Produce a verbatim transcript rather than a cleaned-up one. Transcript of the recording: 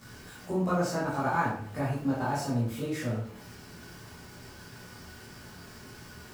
Kumpara sa nakaraan, kahit mataas ang inflation,